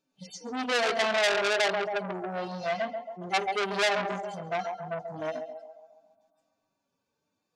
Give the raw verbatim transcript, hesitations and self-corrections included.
Eskubideetan aurrera egiten dugu heinean, indarkeria handitzen da emakumeak.